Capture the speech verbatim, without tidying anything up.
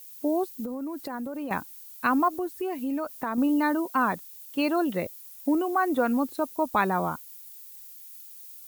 ᱯᱳᱥ ᱫᱷᱚᱱᱩ ᱪᱟᱸᱫᱳ ᱨᱮᱭᱟᱜ ᱟᱢᱵᱟᱵᱟᱹᱥᱤᱭᱟᱹ ᱦᱤᱞᱳᱜ ᱛᱟᱢᱤᱞᱱᱟᱲᱩ ᱟᱨ ᱠᱮᱨᱚᱞ ᱨᱮ ᱦᱚᱱᱩᱢᱟᱱ ᱡᱚᱱᱢᱳᱛᱥᱚᱵᱽ ᱠᱚ ᱯᱟᱞᱟᱣᱼᱟ ᱾